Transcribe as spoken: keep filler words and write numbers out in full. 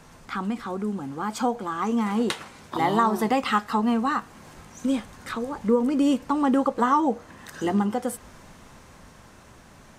ทำให้เขาดูเหมือนว่าโชคร้ายไงและเราจะได้ทักเขาไงว่าเนี่ยเขาอะดวงไม่ดีต้องมาดูกับเราแล้วมันก็จะ